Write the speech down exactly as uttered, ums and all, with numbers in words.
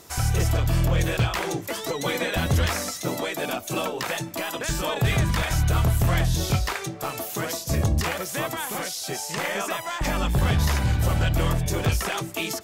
It's the way that I move, the way that I dress, the way that I flow, that got them so impressed. I'm fresh, I'm fresh to death, I'm fresh as hell, I'm hella fresh. From the north to the south, east